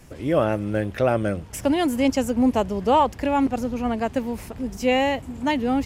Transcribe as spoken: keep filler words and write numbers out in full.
Joannę Klamę. Skanując zdjęcia Zygmunta Dudo, odkryłam bardzo dużo negatywów, gdzie znajdują